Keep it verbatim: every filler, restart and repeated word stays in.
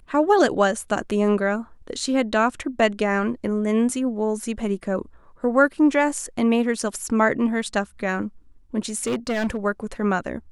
How well it was, thought the young girl, that she had doffed her bedgown and linsey-woolsey petticoat, her working dress, and made herself smart in her stuff gown, when she sat down to work with her mother.